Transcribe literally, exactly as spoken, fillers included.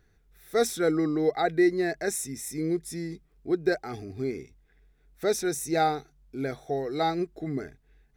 Fesre lolo aɖe nye esi si ŋuti wode ahuhɔ̃e. Fesre sia le xɔ la ŋkume